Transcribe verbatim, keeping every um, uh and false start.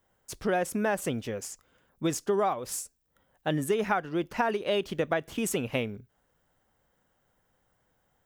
express messages with Strauss, and they had retaliated by teasing him.